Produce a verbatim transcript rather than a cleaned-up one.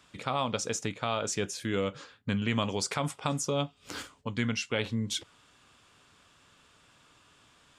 K und das S D K ist jetzt für einen Lehmann-Russ Kampfpanzer und dementsprechend